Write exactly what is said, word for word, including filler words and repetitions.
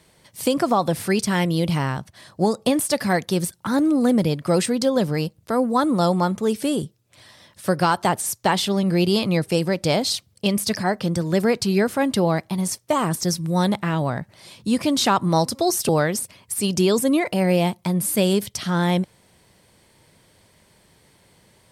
Think of all the free time you'd have. Well, Instacart gives unlimited grocery delivery for one low monthly fee. Forgot that special ingredient in your favorite dish? Instacart can deliver it to your front door in as fast as one hour. You can shop multiple stores, see deals in your area, and save time.